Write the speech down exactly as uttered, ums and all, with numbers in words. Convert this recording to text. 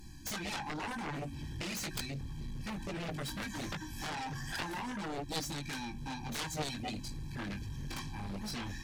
So yeah, Alardo basically, to put it in perspective, uh, Alardo is like a, a, a battery beat, kind of. Uh, so